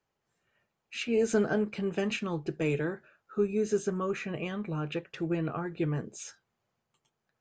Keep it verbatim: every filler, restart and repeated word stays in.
She is an unconventional debater who uses emotion and logic to win arguments.